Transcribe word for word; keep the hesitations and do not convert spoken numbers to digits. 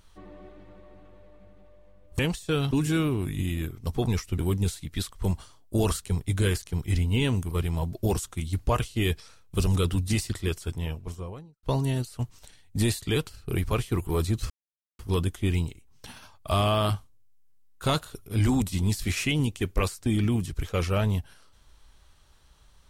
Вернемся в студию и напомню, что сегодня с епископом Орским и Гайским Иринеем говорим об Орской епархии. В этом году десять лет со дня образования исполняется. десять лет епархией руководит владыка Ириней. А как люди, не священники, простые люди, прихожане,